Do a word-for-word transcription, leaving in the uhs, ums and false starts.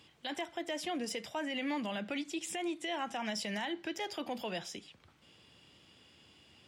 L'interprétation de ces trois éléments dans la politique sanitaire internationale peut être controversée.